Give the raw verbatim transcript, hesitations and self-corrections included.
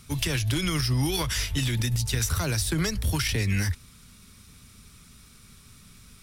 bocage de nos jours. Il le dédicacera la semaine prochaine.